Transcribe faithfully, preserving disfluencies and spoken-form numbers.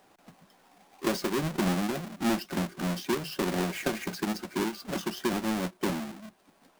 La següent comanda mostra informació sobre la xarxa sense fils associada al lector.